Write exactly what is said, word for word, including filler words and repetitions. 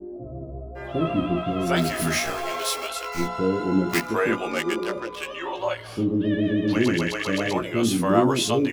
Thank you for sharing this message. We pray it will make a difference in your life. Please, please, please join us for our Sunday